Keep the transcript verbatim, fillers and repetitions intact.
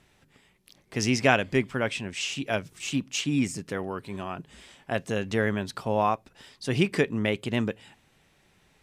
because he's got a big production of sheep, of sheep cheese that they're working on at the Dairymen's Co-op. So he couldn't make it in, but